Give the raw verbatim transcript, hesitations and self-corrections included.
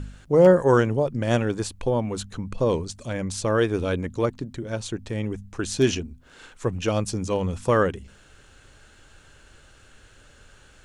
Where or in what manner this poem was composed, I am sorry that I neglected to ascertain with precision from Johnson's own authority.